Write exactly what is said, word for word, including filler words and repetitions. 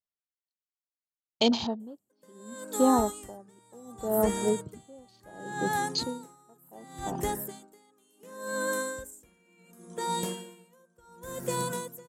In her mid-teens, Kiara formed the all-girl group Hearsay with two of her friends.